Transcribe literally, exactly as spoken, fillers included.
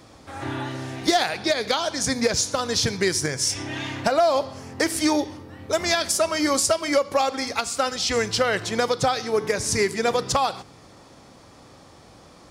Yeah, yeah, God is in the astonishing business. Hello? If you, let me ask some of you, some of you are probably astonished you're in church. You never thought you would get saved. You never thought